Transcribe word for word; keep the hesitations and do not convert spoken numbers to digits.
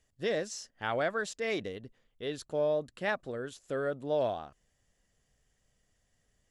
This, however stated, is called Kepler's third law.